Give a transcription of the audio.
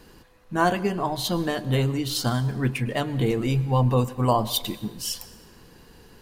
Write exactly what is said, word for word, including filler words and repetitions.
Madigan also met Daly's son, Richard M. Daly, while both were law students.